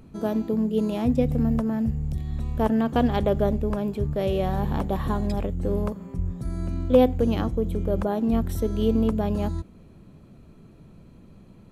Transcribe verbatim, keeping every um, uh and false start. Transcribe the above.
gantung gini aja teman-teman, karena kan ada gantungan juga ya, ada hanger tuh. Lihat punya aku juga banyak segini banyak.